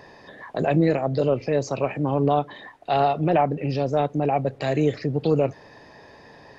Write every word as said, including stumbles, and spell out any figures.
الأمير عبد الله الفيصل رحمه الله ملعب الإنجازات، ملعب التاريخ في بطولة